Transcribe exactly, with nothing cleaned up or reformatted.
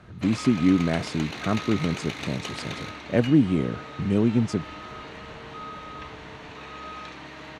V C U Massey Comprehensive Cancer Center. Every year, millions of